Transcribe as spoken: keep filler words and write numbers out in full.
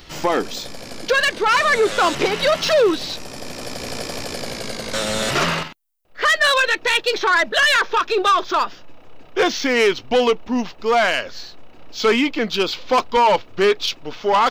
first. You're the driver, you dumb pig! You choose! Hand over the takings or I blow your fucking balls off! This here is bulletproof glass. So you can just fuck off, bitch, before I